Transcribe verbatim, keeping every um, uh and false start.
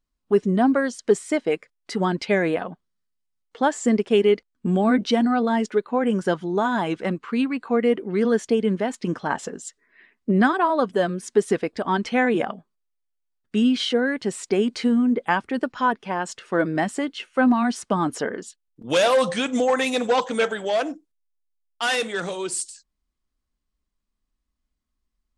with numbers specific to Ontario. Plus syndicated more generalized recordings of live and pre-recorded real estate investing classes, not all of them specific to Ontario. Be sure to stay tuned after the podcast for a message from our sponsors. Well, good morning and welcome, everyone. I am your host,